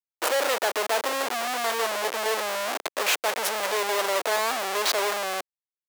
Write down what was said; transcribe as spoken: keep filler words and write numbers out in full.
zer eta topatu, nire nahian egiten duen ospakizun hori dela eta nire saien